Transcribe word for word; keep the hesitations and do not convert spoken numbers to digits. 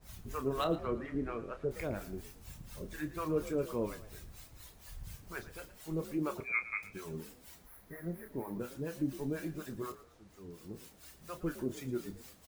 un giorno o l'altro arrivino a cercarmi, oggi ritorno a Cerakovice. Questa fu la prima conversazione, e la seconda ne ebbe il pomeriggio di quello stesso giorno, dopo il consiglio di